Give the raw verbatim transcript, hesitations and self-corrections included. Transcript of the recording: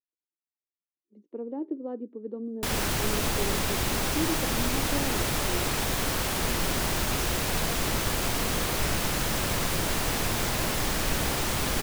Відправляти владі повідомлення про виконання